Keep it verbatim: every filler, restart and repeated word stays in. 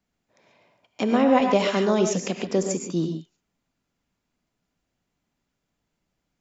Am I right that Hanoi is a capital city?